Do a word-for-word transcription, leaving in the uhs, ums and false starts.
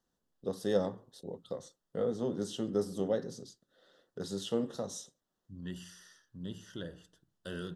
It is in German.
Sagst du, ja, so krass. Ja, so, das ist schon, das ist, so weit ist es. Das ist schon krass. Nicht, nicht schlecht. Also